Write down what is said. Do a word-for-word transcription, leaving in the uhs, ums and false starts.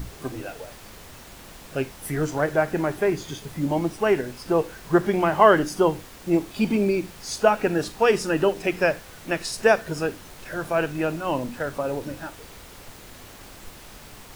for me that way. Like, fear's right back in my face just a few moments later. It's still gripping my heart. It's still, you know, keeping me stuck in this place, and I don't take that next step because I'm terrified of the unknown. I'm terrified of what may happen.